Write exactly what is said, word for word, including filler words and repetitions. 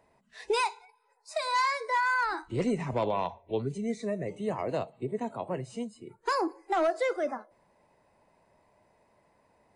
你，亲爱的，别理他，宝宝，我们今天是来买 D R 的，别被他搞坏了心情。嗯，那我最贵的。